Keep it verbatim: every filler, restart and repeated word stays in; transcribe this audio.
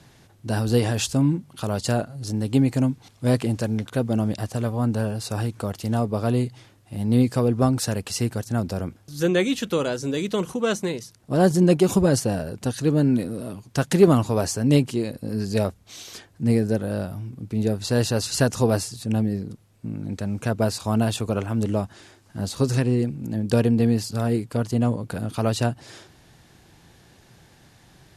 در حوزه هشتم قلاچه زندگی میکنم و یک اینترنت کلاب به نام اتل افغان در ساحه کارتینا و بغل نیوی کابل بانک سر کیسه کارتینا دارم. زندگی چطوره؟ زندگیتون خوب است نیست؟ والا زندگی خوب است، تقریبا تقریبا خوب است، نه که زیاد، نه در پنجاه درصد شصت درصد خوب است، چون همین اینترنت کلاب از خانه شکر الحمدلله از خود خریدیم داریم. دمی ساحه کارتینا و قلاچه